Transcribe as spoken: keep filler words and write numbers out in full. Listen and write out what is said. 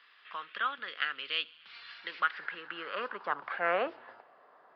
គ្រប់គ្រងនៅអាមេរិកនិងបទសម្ភាសន៍ វី អូ เอ ប្រចាំខែ